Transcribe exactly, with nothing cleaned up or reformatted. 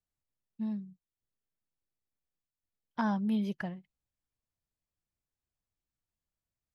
うん。ああ、ミュージカル。